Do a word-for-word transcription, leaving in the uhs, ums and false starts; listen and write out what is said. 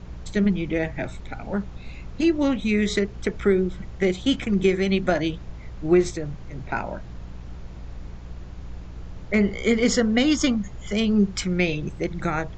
and you don't have power, he will use it to prove that he can give anybody wisdom and power. And it is an amazing thing to me that God